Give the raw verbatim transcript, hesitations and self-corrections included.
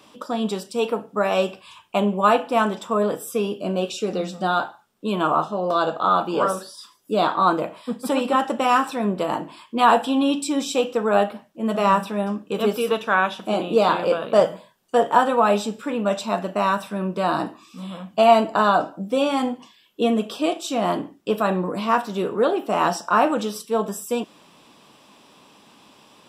Clean, just take a rag and wipe down the toilet seat and make sure there's not, you know, a whole lot of obvious, gross. yeah, on there. So you got the bathroom done. Now, if you need to, shake the rug in the bathroom. If Empty the trash if you and, need yeah, to. It, but, but but otherwise, you pretty much have the bathroom done. Mm-hmm. And uh, then in the kitchen, if I have to do it really fast, I would just fill the sink.